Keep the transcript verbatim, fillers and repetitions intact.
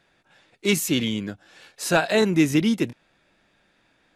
Et Céline, sa haine des élites